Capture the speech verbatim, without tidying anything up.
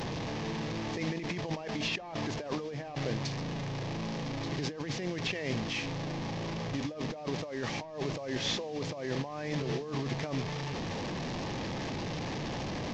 I think many people might be shocked if that really happened, because everything would change. You'd love God with all your heart, with all your soul, with all your mind. The Word would come